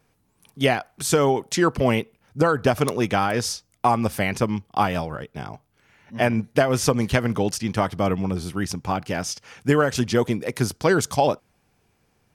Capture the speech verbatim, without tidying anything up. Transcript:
Yeah. So to your point, there are definitely guys on the Phantom I L right now. And that was something Kevin Goldstein talked about in one of his recent podcasts. They were actually joking because players call it